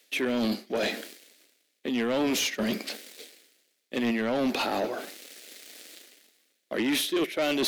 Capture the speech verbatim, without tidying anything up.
your own way, in your own strength, and in your own power? Are you still trying to